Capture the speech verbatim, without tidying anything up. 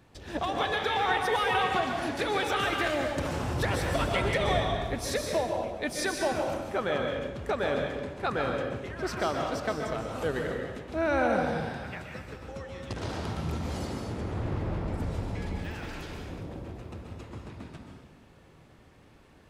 Open the door, it's wide open! Do as I do! Just fucking do it! It's simple, it's simple. Come in, come in, come in. Just come, just come inside. There we go. Uh...